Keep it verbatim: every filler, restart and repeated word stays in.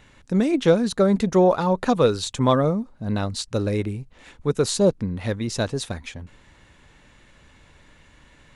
"The Major is going to draw our covers tomorrow," announced the lady, with a certain heavy satisfaction.